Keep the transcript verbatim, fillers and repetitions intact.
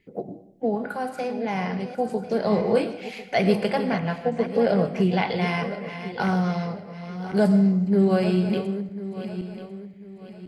cũng muốn coi xem là cái khu vực tôi ở ấy, tại vì cái căn bản là khu vực tôi ở thì lại là ờ, gần người địa